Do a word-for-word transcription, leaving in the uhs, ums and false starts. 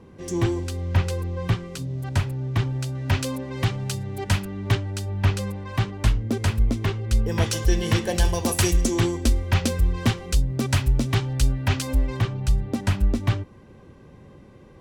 Emachiteni heka namba bafetu